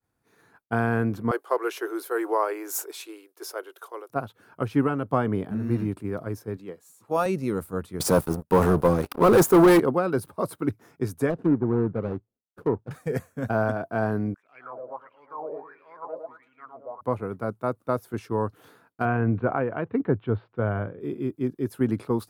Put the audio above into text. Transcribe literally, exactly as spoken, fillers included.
And my publisher, who's very wise, she decided to call it that. Or she ran it by me, and mm. immediately I said yes. Why do you refer to yourself as Butterboy? Well, it's the way, well, it's possibly, it's definitely the way that I cook. uh, and I love butter. Butter, that, that, that's for sure. And I, I think it just, uh, it, it, it's really close